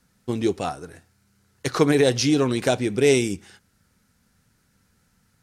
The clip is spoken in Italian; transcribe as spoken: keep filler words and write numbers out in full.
con Dio Padre. E come reagirono i capi ebrei